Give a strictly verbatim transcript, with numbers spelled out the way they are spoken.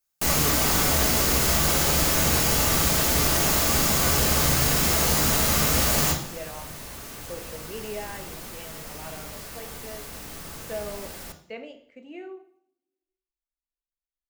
get on social media, you see him in a lot of other places. So, Demi, could you